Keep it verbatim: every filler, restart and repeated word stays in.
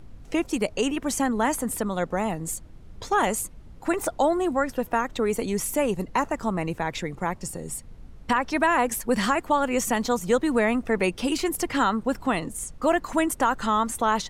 fifty to eighty percent less than similar brands. Plus, Quince only works with factories that use safe and ethical manufacturing practices. Pack your bags with high-quality essentials you'll be wearing for vacations to come with Quince. Go to quince.com slash